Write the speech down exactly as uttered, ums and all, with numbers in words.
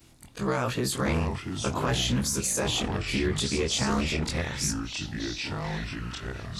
Throughout his reign, a question of succession appeared to be a challenging task.